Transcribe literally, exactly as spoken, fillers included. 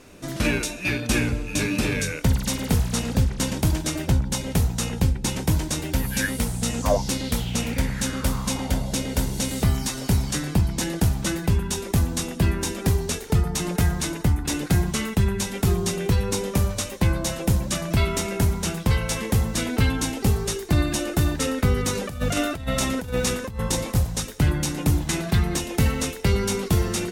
Yeah, yeah, yeah, yeah, yeah.